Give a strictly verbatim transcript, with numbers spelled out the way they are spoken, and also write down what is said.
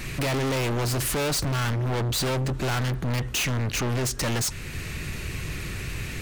Galilei was the first man who observed the planet Neptune through his telescope.